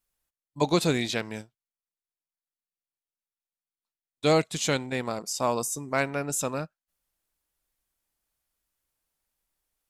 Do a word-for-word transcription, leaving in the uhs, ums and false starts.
Bogota diyeceğim yani. dört üç öndeyim abi. Sağ olasın. Benden de sana